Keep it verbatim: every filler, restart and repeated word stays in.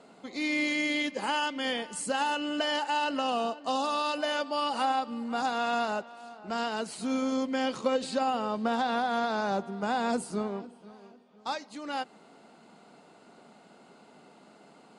اید همه صل علی آل محمد معصوم خوش آمد معصوم. آی جونم